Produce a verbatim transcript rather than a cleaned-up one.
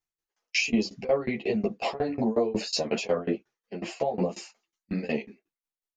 She is buried in the Pine Grove Cemetery in Falmouth, Maine.